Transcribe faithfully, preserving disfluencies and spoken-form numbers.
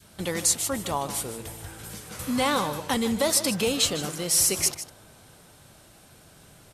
standards for dog food. Now, an investigation of this sixty